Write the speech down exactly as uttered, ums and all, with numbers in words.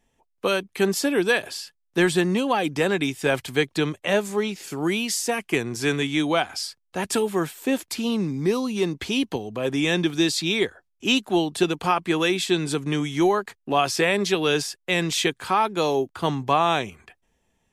But consider this. There's a new identity theft victim every three seconds in the U S That's over fifteen million people by the end of this year, equal to the populations of New York, Los Angeles, and Chicago combined.